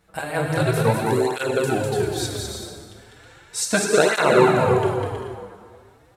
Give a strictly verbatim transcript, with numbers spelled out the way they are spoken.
är hämtade från Bibeln tvåtusen. Stötta gärna podden